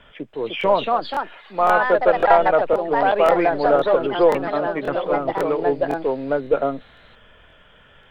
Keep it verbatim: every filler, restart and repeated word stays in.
sitwasyon. Matatandaan na tatlong pari mula sa Luzon ang tinasang sa loob nitong nagdaang